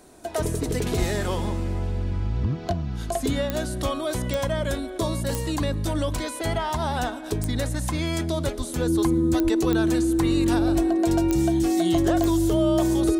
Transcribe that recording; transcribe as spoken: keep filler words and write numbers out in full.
Si te quiero, si esto no es querer, entonces dime tú lo que será. Si necesito de tus besos pa' que pueda respirar y de tus ojos